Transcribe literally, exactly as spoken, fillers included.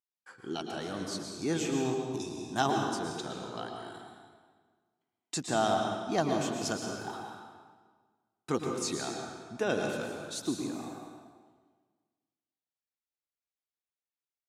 Latający jeżu i nauce czarowania. Czyta Janusz Zakora. Produkcja D L F Studio.